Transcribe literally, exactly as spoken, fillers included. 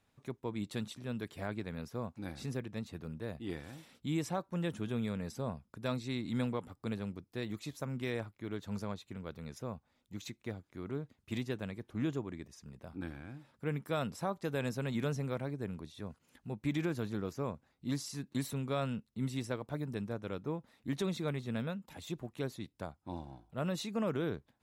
학교법이 이천칠 년도 개학이 되면서 네. 신설이 된 제도인데 예. 이 사학분야조정위원회에서 그 당시 이명박 박근혜 정부 때 육십삼 개 학교를 정상화시키는 과정에서 육십 개 학교를 비리재단에게 돌려줘 버리게 됐습니다. 네. 그러니까 사학재단에서는 이런 생각을 하게 되는 것이죠. 뭐 비리를 저질러서 일시, 일순간 임시이사가 파견된다 하더라도 일정 시간이 지나면 다시 복귀할 수 있다라는 어. 시그널을